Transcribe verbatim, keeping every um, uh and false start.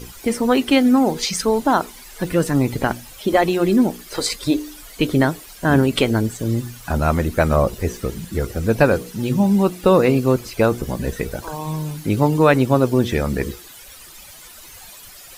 で、その意見の思想が、先ほどさんが言ってた、左寄りの組織的な、あの意見なんですよね。あの、アメリカのテストよりただ、日本語と英語違うと思うんですよ、性格。日本語は日本の文章を読んでる。